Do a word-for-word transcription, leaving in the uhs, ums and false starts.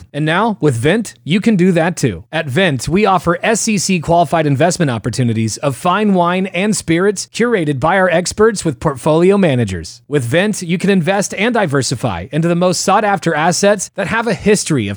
And now, with Vint, you can do that too. At Vint, we offer S E C-qualified investment opportunities of fine wine and spirits curated by our experts with portfolio managers. With Vint, you can invest and diversify into the most sought-after assets that have a history of